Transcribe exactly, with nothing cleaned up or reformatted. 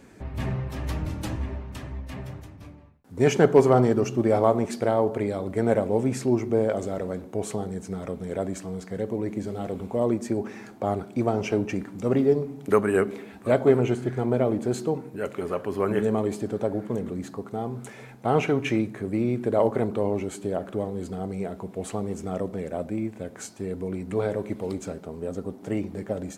Dnešné pozvanie do štúdia hlavných správ prijal generál vo výslužbe a zároveň poslanec Národnej rady Slovenskej republiky za národnú koalíciu, pán Ivan Ševčík. Dobrý deň. Dobrý deň. Ďakujeme, že ste k nám merali cestu. Ďakujem za pozvanie. Nemali ste to tak úplne blízko k nám. Pán Ševčík, vy teda okrem toho, že ste aktuálne známi ako poslanec Národnej rady, tak ste boli dlhé roky policajtom. Viac ako tri dekády